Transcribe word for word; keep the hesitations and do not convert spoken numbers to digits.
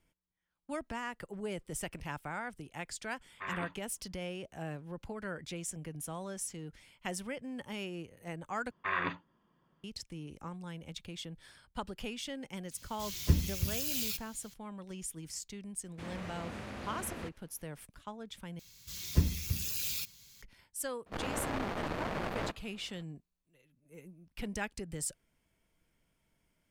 We're back with the second half hour of The Extra, and our guest today, uh, reporter Jason Gonzalez, who has written a an article, the online education publication, and it's called Delay in New FAFSA Form Release Leaves Students in Limbo, Possibly Puts Their College Finance. So, Jason, the Department of Education conducted this